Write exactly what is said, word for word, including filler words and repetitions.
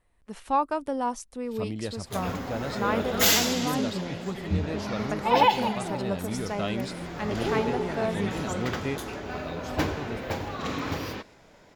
The fog of the last three weeks was gone, neither did any lightning, but all things had a look of sadness and a kind of fervent hope.